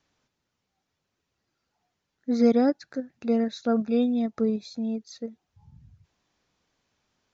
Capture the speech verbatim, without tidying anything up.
зарядка для расслабления поясницы